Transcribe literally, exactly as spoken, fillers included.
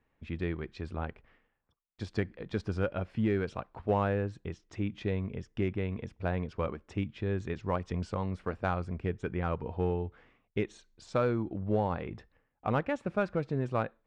you do, which is like, just to just as a, a few, it's like choirs, it's teaching, it's gigging, it's playing, it's work with teachers, it's writing songs for a thousand kids at the Albert Hall. It's so wide. And I guess the first question is like,